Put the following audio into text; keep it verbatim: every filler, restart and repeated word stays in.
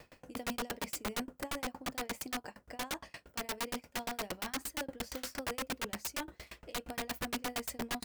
y también la presidenta de la Junta de Vecinos Cascada para ver el estado de avance del proceso de titulación eh, para la familia de Sermón